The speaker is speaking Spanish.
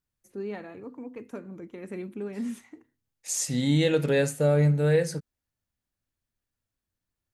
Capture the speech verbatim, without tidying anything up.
estudiar algo, como que todo el mundo quiere ser influencer. Sí, el otro día estaba viendo eso.